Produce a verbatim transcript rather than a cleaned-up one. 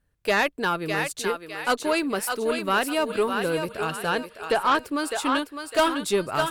Cat ناوِ منٛز چھِ اکوے مستوٗل واریاہ برٛونٛہہ لٲوِتھ آسان تہٕ اتھ منٛز چھُنہٕ کانٛہہ جِب آسان۔